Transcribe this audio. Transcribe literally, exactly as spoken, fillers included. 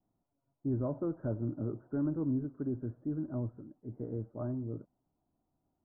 He is also a cousin of experimental music producer Steven Ellison, aka Flying Lotus.